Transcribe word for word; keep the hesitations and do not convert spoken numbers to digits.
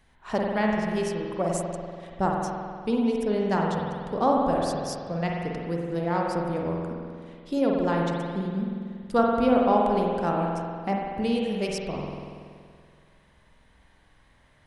had granted his request, but, being little indulgent to all persons connected with the House of York, he obliged him to appear openly in court and plead his point.